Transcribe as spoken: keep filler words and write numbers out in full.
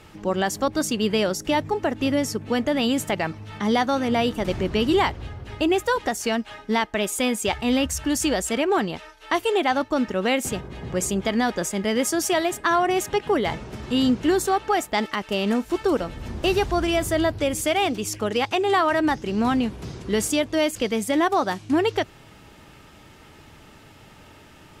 por las fotos y videos que ha compartido en su cuenta de Instagram al lado de la hija de Pepe Aguilar. En esta ocasión, la presencia en la exclusiva ceremonia ha generado controversia, pues internautas en redes sociales ahora especulan e incluso apuestan a que en un futuro ella podría ser la tercera en discordia en el ahora matrimonio. Lo cierto es que desde la boda, Mónica